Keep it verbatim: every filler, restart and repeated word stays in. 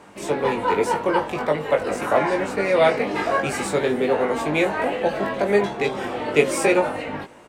Son los intereses con los que estamos participando en ese debate y si son el mero conocimiento o justamente terceros